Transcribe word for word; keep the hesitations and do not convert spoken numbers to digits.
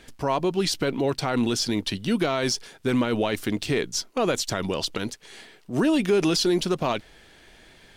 Probably spent more time listening to you guys than my wife and kids. Well, that's time well spent. Really good listening to the pod.